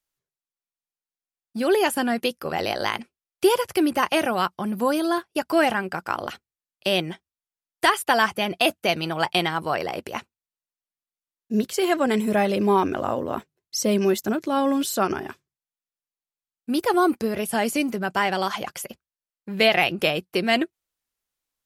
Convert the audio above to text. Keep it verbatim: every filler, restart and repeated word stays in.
Julia sanoi pikkuveljellään, tiedätkö mitä eroa on voilla ja koiran kakalla? En. Tästä lähtien ettei minulle enää voileipiä. Miksi hevonen hyräili maamme laulua? Se ei muistanut laulun sanoja. Mitä vampyyri sai syntymäpäivälahjaksi? Verenkeittimen.